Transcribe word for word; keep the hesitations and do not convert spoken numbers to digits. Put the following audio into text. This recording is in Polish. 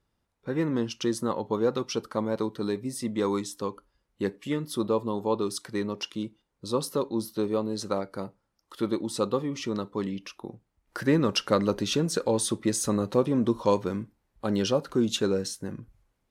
Pewien mężczyzna opowiadał przed kamerą telewizji Białystok, jak pijąc cudowną wodę z krynoczki, został uzdrowiony z raka, który usadowił się na policzku. Krynoczka dla tysięcy osób jest sanatorium duchowym, a nierzadko i cielesnym.